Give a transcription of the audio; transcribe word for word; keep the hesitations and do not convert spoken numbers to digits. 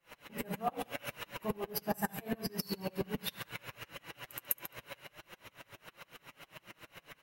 terror como los pasajeros de su autobús.